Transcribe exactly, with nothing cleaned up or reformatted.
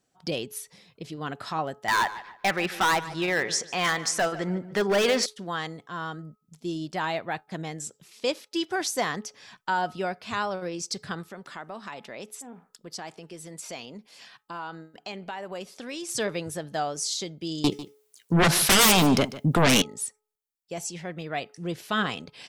updates, if you want to call it that, every five years. And so the the latest one, um, the diet recommends fifty percent of your calories to come from carbohydrates, oh. which I think is insane. Um, and by the way, three servings of those should be refined grains. Yes, you heard me right, refined.